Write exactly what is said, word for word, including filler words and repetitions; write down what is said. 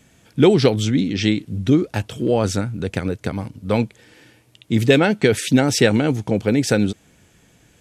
Là, aujourd'hui, j'ai deux à trois ans de carnet de commandes. Donc, évidemment que financièrement, vous comprenez que ça nous...